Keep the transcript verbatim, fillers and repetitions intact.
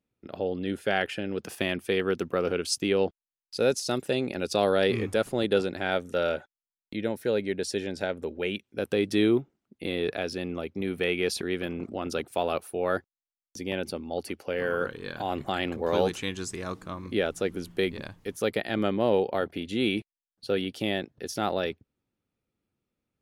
a whole new faction with the fan favorite, the Brotherhood of Steel. So that's something, and it's all right. Mm. It definitely doesn't have the, you don't feel like your decisions have the weight that they do, as in like New Vegas or even ones like Fallout four. Because again, it's a multiplayer oh, right, yeah. online it world. Completely changes the outcome. Yeah, it's like this big, yeah. it's like an M M O R P G, so you can't, it's not like